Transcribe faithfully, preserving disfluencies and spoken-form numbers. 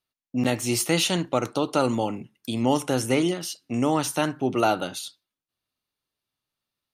N'existeixen per tot el món i moltes d'elles no estan poblades.